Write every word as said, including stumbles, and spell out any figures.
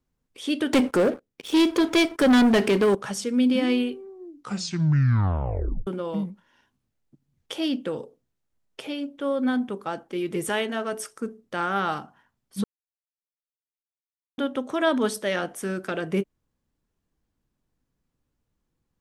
ヒートテックヒートテックなんだけど、カシミうーリアイ、ん。カシミヤ。その、うん。ケイト、ケイトなんとかっていうデザイナーが作った、人とコラボしたやつから出